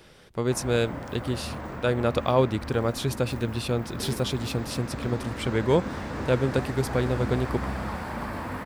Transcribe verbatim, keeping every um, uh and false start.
Powiedzmy jakieś, dajmy na to Audi, które ma trzysta siedemdziesiąt, trzysta sześćdziesiąt tysięcy kilometrów przebiegu, to ja bym takiego spalinowego nie kupił.